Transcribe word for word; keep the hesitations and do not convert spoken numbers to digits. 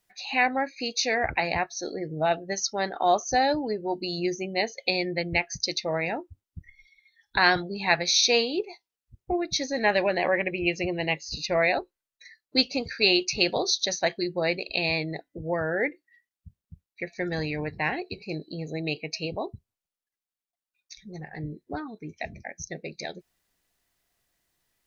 Camera feature, I absolutely love this one also. We will be using this in the next tutorial. Um, we have a shade, which is another one that we're going to be using in the next tutorial. We can create tables just like we would in Word. If you're familiar with that, you can easily make a table. I'm going to, un well, I'll leave that there. It's no big deal.